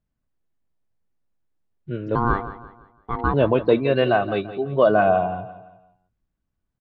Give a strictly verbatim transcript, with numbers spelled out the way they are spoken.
Ừ, đúng rồi. Nhờ máy tính cho nên là mình cũng gọi là